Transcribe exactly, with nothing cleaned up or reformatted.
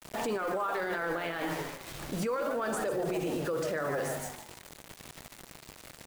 protecting our water and our land, you're the ones that will be the eco-terrorists.